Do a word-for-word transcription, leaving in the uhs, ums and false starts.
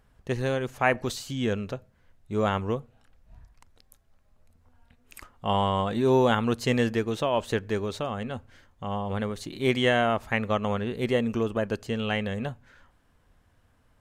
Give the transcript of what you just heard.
त्यसैगरी फाइभ को सी हेर्नु त यो हाम्रो यो हाम्रो चेन्जेस दिएको छ अफसेट दिएको छ हैन भनेपछि एरिया फाइन्ड गर्न भनेपछि area enclose by the chain line Hahn